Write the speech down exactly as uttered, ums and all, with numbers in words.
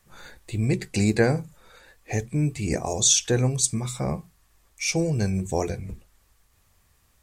Die Mitglieder hätten die Ausstellungsmacher schonen wollen.